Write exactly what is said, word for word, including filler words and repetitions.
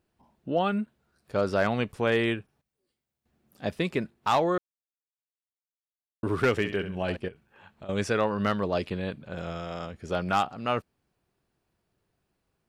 one, because I only played, I think, an hour. Really didn't like it. At least I don't remember liking it, because uh, I'm not. I'm not.